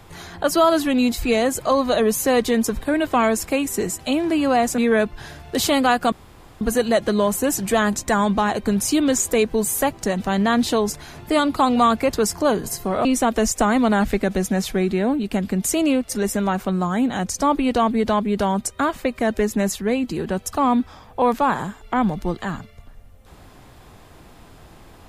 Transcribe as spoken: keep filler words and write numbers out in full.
As well as renewed fears over a resurgence of coronavirus cases in the U S and Europe, the Shanghai Composite led the losses, dragged down by a consumer staples sector and financials. The Hong Kong market was closed. For news at this time on Africa Business Radio, you can continue to listen live online at w w w dot africa business radio dot com or via our mobile app.